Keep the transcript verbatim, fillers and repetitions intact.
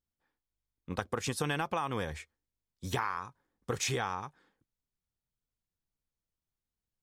No tak proč něco nenaplánuješ? Já? Proč já?